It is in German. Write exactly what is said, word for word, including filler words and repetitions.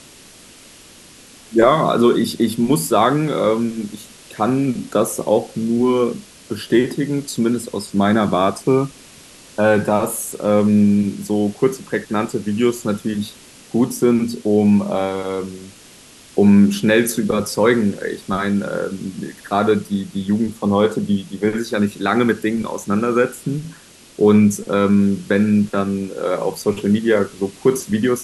Ja, also ich, ich muss sagen, ähm, ich kann das auch nur bestätigen, zumindest aus meiner Warte, äh, dass ähm, so kurze, prägnante Videos natürlich gut sind, um, ähm, um schnell zu überzeugen. Ich meine, ähm, gerade die, die Jugend von heute, die, die will sich ja nicht lange mit Dingen auseinandersetzen. Und ähm, wenn dann äh, auf Social Media so kurze Videos